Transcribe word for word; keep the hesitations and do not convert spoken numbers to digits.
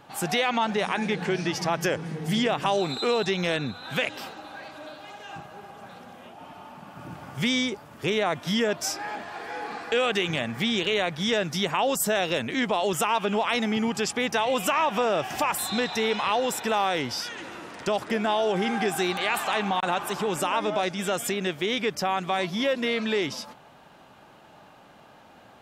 Der Mann, der angekündigt hatte, wir hauen Uerdingen weg. Wie reagiert Uerdingen? Wie reagieren die Hausherren über Osave nur eine Minute später? Osave fast mit dem Ausgleich. Doch genau hingesehen. Erst einmal hat sich Osave bei dieser Szene wehgetan, weil hier nämlich